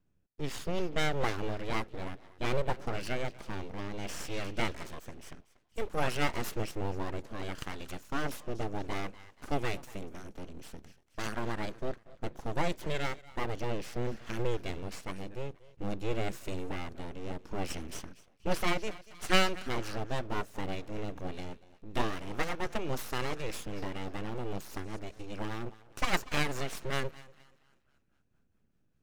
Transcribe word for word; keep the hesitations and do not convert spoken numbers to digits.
ایشون به مأموریت میرن، یعنی به پروژه کامران سیردل اضافه میشن. این پروژه اسمش مواردهای خلیج فارس بوده و در کویت فیلم برداری میشده. بهرام رایپور به کویت میره و به جای ایشون حمید مستهدی مدیر فیلم برداری پروژه میشن. مستهدی چند تجربه با فریدون گله داره و البته مستند ایشون داره به نام مستند ایران که از ارزشمند